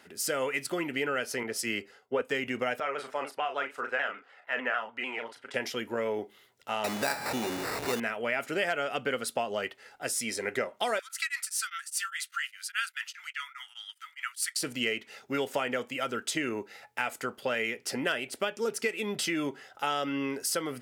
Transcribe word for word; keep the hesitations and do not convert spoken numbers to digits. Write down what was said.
So it's going to be interesting to see what they do, but I thought it was a fun spotlight for them, and now being able to potentially grow um, that team in that way after they had a, a bit of a spotlight a season ago. All right, let's get into some series previews, and as mentioned, we don't know all of them. We know six of the eight. We will find out the other two after play tonight, but let's get into um, some of